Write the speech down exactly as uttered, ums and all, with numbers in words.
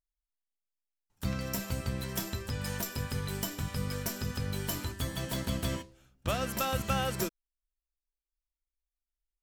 Buzz, buzz, buzz,